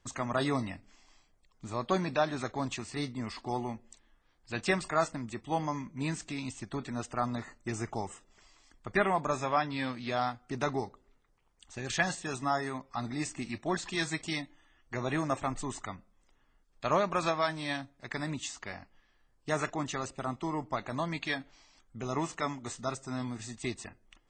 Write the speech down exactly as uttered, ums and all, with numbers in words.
районе. Золотой медалью закончил среднюю школу. Затем с красным дипломом Минский институт иностранных языков. По первому образованию я педагог. В совершенстве знаю английский и польский языки, говорю на французском. Второе образование экономическое. Я закончил аспирантуру по экономике в Белорусском государственном университете.